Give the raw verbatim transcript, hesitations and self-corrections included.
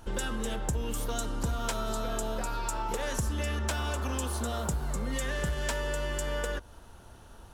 Да мне пустота, если так грустно мне.